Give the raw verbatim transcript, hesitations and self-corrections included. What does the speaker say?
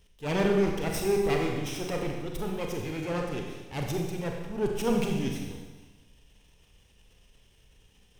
ক্যামেরনের কাছে তাদের বিশ্বকাপের প্রথম ম্যাচে হেরে যাওয়াতে আর্জেন্টিনা পুরো চমকে গিয়েছিল।